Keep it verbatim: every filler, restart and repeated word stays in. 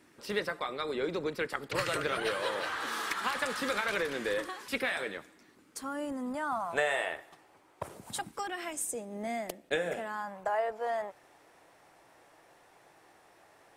집에 자꾸 안 가고 여의도 근처를 자꾸 돌아다니더라고요. 한참 집에 가라 그랬는데. 치카양은요? 저희는요. 네. 축구를 할 수 있는 네. 그런 넓은